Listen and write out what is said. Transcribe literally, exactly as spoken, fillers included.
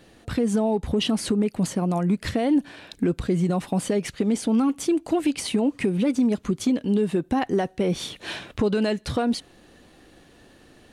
Présent au prochain sommet concernant l'Ukraine, le président français a exprimé son intime conviction que Vladimir Poutine ne veut pas la paix. Pour Donald Trump,